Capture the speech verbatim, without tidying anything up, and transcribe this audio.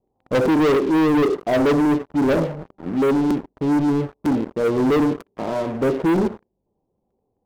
Tapi dia ia uh, learning skill lah, learning skill, skill. Kalau learn uh, baking,